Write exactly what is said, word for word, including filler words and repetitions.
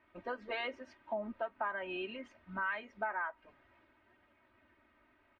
Muitas vezes conta para eles mais barato.